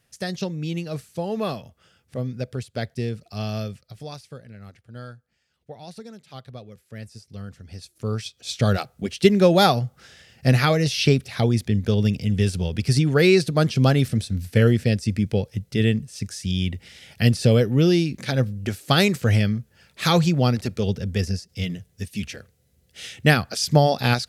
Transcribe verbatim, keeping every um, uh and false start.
existential meaning of FOMO from the perspective of a philosopher and an entrepreneur. We're also going to talk about what Francis learned from his first startup, which didn't go well, and how it has shaped how he's been building Invisible, because he raised a bunch of money from some very fancy people. It didn't succeed. And so it really kind of defined for him how he wanted to build a business in the future. Now, a small ask